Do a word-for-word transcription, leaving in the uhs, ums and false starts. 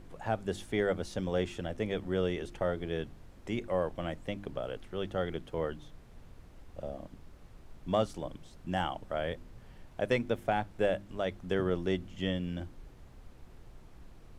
have this fear of assimilation, I think it really is targeted, the or when I think about it, it's really targeted towards um, Muslims now, right? I think the fact that like their religion